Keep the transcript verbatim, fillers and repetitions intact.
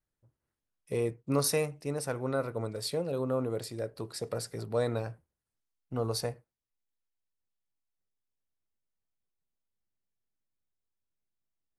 Eh, no sé, ¿tienes alguna recomendación? ¿Alguna universidad tú que sepas que es buena? No lo sé.